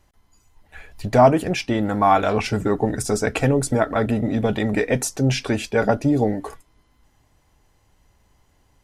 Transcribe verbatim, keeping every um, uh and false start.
Die dadurch entstehende malerische Wirkung ist das Erkennungsmerkmal gegenüber dem geätzten Strich der Radierung.